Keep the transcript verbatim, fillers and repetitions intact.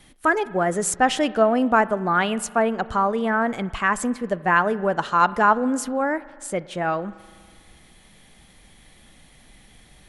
Fun it was, especially going by the lions fighting Apollyon and passing through the valley where the hobgoblins were, said Joe.